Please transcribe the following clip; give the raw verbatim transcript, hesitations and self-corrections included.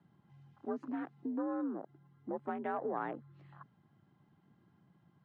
was not normal. We'll find out why.